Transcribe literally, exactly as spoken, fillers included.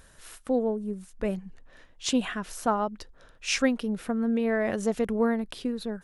"Fool you've been," she half sobbed, shrinking from the mirror as if it were an accuser.